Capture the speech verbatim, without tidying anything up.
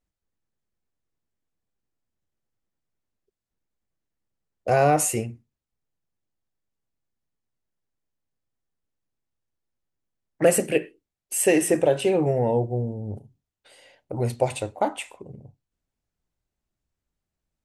Ah, sim. Mas você, pre- você, você pratica algum, algum, algum esporte aquático?